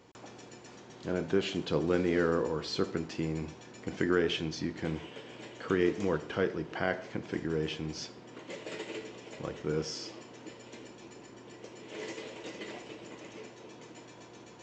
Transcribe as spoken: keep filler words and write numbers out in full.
In addition to linear or serpentine configurations, you can create more tightly packed configurations like this.